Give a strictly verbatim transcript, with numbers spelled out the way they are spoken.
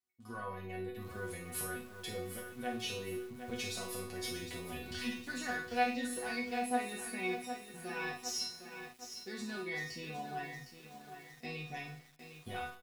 growing and improving for it to eventually put yourself in a place where you can win. For sure, but I just, I guess I just think that there's no guarantee you'll win anything. Yeah.